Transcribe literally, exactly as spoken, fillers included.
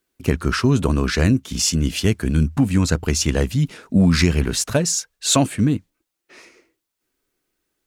quelque chose dans nos gènes qui signifiait que nous ne pouvions apprécier la vie ou gérer le stress sans fumer.